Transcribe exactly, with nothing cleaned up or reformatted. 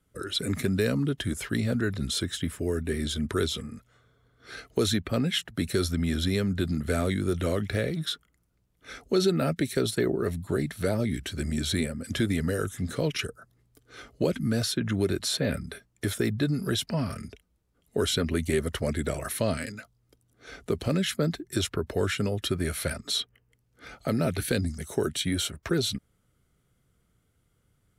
and condemned to three hundred sixty-four days in prison. Was he punished because the museum didn't value the dog tags? Was it not because they were of great value to the museum and to the American culture? What message would it send if they didn't respond, or simply gave a twenty dollar fine? The punishment is proportional to the offense. I'm not defending the court's use of prison.